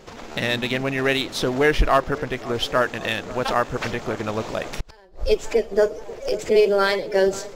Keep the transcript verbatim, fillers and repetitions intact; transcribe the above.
And again, when you're ready, so where should our perpendicular start and end? What's our perpendicular going to look like? It's, go the, it's going to be the line that goes